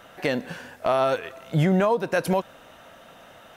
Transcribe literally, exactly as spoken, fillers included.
uh, you know that that's most